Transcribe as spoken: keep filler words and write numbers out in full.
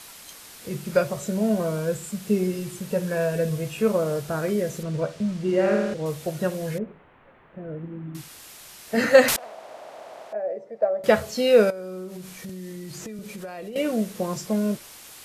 Et puis bah forcément, euh, si t'es, si t'aimes la, la nourriture, euh, Paris, c'est l'endroit idéal pour, pour bien manger. Euh... euh, est-ce que t'as un quartier euh, où tu sais où tu vas aller, ou pour l'instant